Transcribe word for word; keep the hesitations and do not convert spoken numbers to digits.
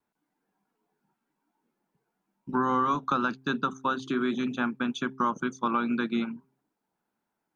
Broro collected the first division championship trophy following the game.